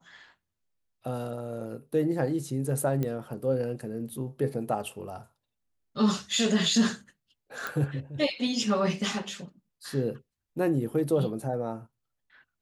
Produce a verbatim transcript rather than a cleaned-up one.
呃，对，你想疫情这三年，很多人可能都变成大厨了。哦，是的，是的，被逼成为大厨。是，那你会做什么菜吗？